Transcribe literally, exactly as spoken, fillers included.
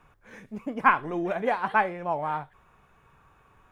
นี่อยากรู้แล้วเนี่ยอะไรบอกมา